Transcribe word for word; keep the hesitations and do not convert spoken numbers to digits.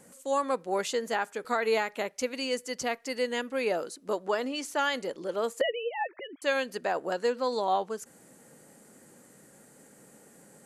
perform abortions after cardiac activity is detected in embryos, but when he signed it, Little said he had concerns about whether the law was